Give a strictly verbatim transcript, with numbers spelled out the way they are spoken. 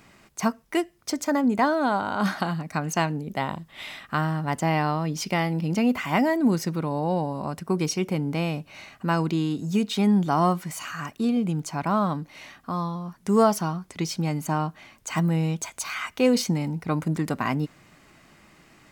적극 추천합니다. 감사합니다. 아, 맞아요. 이 시간 굉장히 다양한 모습으로 듣고 계실 텐데 아마 우리 Eugene Love 사십일님처럼 어, 누워서 들으시면서 잠을 차차 깨우시는 그런 분들도 많이